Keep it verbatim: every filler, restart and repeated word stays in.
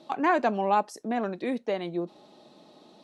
näytä mun lapsi, meillä on nyt yhteinen juttu.